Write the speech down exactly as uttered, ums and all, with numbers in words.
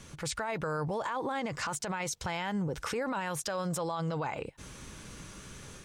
Prescriber will outline a customized plan with clear milestones along the way.